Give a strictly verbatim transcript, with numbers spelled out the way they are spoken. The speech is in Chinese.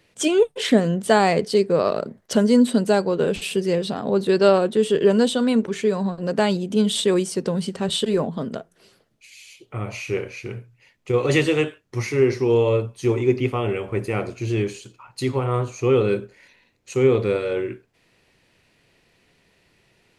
精神在这个曾经存在过的世界上，我觉得就是人的生命不是永恒的，但一定是有一些东西它是永恒的。啊，是是，就而且这个不是说只有一个地方的人会这样子，就是是几乎上所有的所有的